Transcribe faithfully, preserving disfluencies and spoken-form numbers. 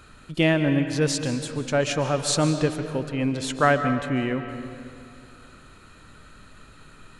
began an existence which I shall have some difficulty in describing to you.